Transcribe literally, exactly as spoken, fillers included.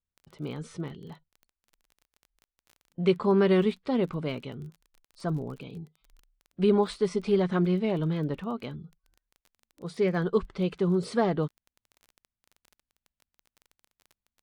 med en smäll. Det kommer en ryttare på vägen, sa Morgaine. Vi måste se till att han blir väl omhändertagen. Och sedan upptäckte hon svärd och